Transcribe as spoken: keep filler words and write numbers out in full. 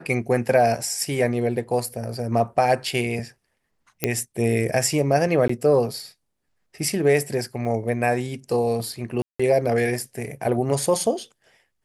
que encuentras, sí, a nivel de costa, o sea, mapaches, este, así, más animalitos, sí, silvestres, como venaditos, incluso llegan a ver, este, algunos osos,